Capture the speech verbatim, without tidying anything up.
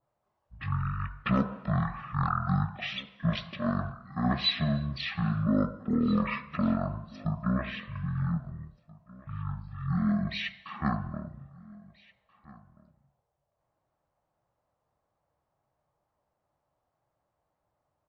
Doppelhelix ist ein essentieller Baustein für das Leben, wie wir es kennen.